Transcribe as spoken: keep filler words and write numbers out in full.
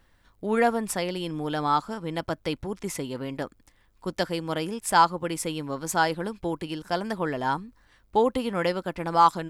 உழவன் செயலியின் மூலமாக விண்ணப்பத்தை பூர்த்தி செய்ய வேண்டும். குத்தகை முறையில் சாகுபடி செய்யும் விவசாயிகளும் போட்டியில் கலந்து கொள்ளலாம். போட்டியின் நுழைவு கட்டணமாக